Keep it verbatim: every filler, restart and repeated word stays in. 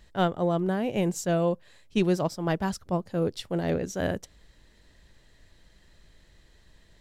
um, alumni. And so he was also my basketball coach when I was a